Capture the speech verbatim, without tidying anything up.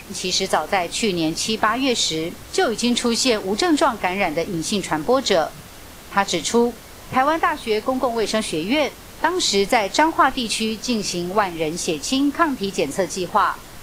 其实早在去年七八月时，就已经出现无症状感染的隐性传播者。他指出，台湾大学公共卫生学院当时在彰化地区进行万人血清抗体检测计划，